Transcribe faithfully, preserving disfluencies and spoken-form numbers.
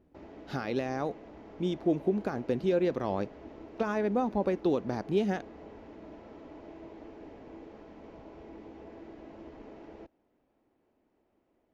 หายแล้วมีภูมิคุ้มกันเป็นที่เรียบร้อยกลายเป็นว่าพอไปตรวจแบบนี้ฮะ